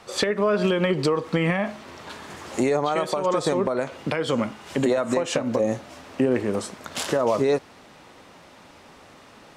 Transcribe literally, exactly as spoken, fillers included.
Set wise लेने की जरूरत नहीं है। ये हमारा फर्स्ट सैंपल है ढाई सौ में, ये आप देख सकते हैं। ये देखिए दोस्तों क्या बात है।